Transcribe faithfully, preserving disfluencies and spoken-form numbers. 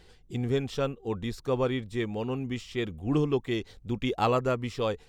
invention ও ডিসকভারির যে মননবিশ্বের গূঢ়লোকে দুটি আলাদা বিষয়